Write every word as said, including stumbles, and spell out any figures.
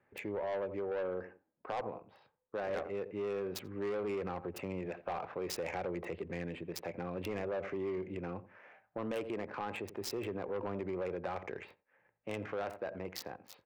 to all of your problems, right? Yeah. It is really an opportunity to thoughtfully say, how do we take advantage of this technology? And I'd love for you, you know, we're making a conscious decision that we're going to be late adopters. And for us, that makes sense.